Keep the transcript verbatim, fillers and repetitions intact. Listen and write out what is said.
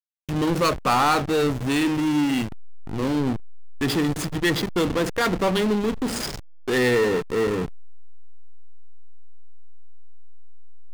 de mãos atadas, ele não deixa a gente se divertir tanto. Mas, cara, tava indo muitos... É, é,